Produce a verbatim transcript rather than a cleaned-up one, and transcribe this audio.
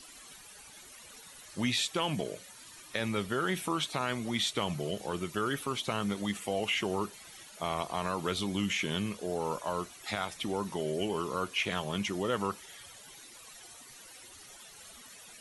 We stumble. And the very first time we stumble, or the very first time that we fall short uh, on our resolution or our path to our goal or our challenge or whatever,